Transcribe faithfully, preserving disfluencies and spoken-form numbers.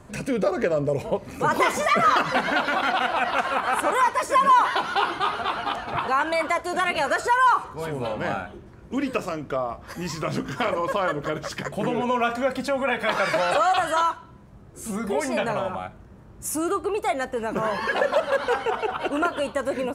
タトゥーだらけなんだろう。私だろそれ私だろ顔面タトゥーだらけ私だろ。そうだね。瓜田さんか西田のかあのサーヤの彼しか子供の落書き帳ぐらい書いてあるぞ。そうだぞ。すごいんだからお前。数読みたいになってんだからうまくいった時の